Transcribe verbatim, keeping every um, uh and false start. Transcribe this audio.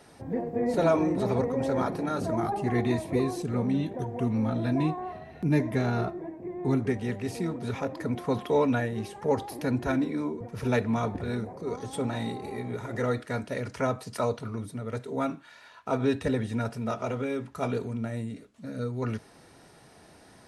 سلام زخبركم سمعتنا سمعتي راديو سبيس لومي قدوم مالني نجا ولد جيرجسيو بزحات كم تفلتو ناي سبورت تنتانيو في اللايد ماب سوناي هاجراويت كانت إيرتراب تتعاطى اللوز نبرت وان أب تلفزيونات النقربة بقالوا ناي ورد